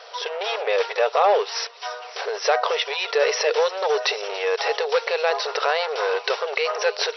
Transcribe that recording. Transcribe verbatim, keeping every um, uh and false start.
So nie mehr wieder raus. Sag ruhig wieder, ich sei unroutiniert, hätte weggeleitet und Reime, doch im Gegensatz zu